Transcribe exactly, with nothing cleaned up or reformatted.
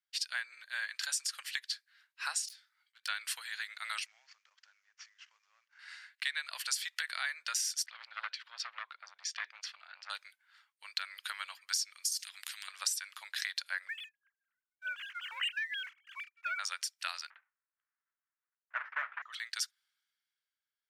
einen äh, Interessenskonflikt hast mit deinen vorherigen Engagements und auch deinen jetzigen Sponsoren, gehen dann auf das Feedback ein. Das ist, glaube ich, ein relativ großer Block, also die Statements von allen Seiten. Und dann können wir noch ein bisschen uns darum kümmern, was denn konkret eigentlich einerseits da sind. Alles klar, klingt das